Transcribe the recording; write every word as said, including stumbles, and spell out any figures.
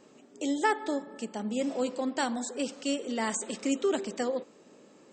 El dato que también hoy contamos es que las escrituras que está